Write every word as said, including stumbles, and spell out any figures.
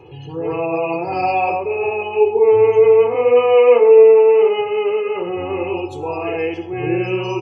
Throughout the world's wide wilderness,